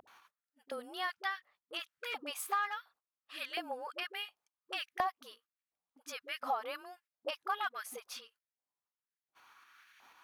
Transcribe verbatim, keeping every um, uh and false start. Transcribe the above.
ଦୁନିଆଟା ଏତେ ବିଶାଳ, ହେଲେ ମୁଁ ଏବେ ଏକାକୀ, ଯେବେ ଘରେ ମୁଁ ଏକଲା ବସିଛି।